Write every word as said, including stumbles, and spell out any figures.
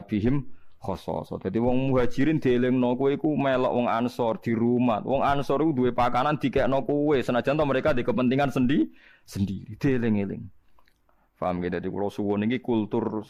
bihim khososo. Dadi wong muhajirin dielingno kowe iku melok wong Ansor di rumah. Wong Ansor iku duwe pakanan dikekno kowe senajan to mereka di kepentingan sendi sendiri dieling-eling. Paham gitu? Dadi kula suwun iki kultur